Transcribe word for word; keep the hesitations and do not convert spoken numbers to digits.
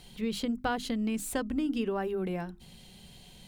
Graduation भाशन ने सभनें गी रोआई ओड़ेआ।